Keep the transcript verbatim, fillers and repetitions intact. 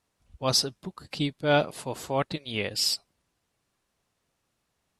Was a bookkeeper for fourteen years.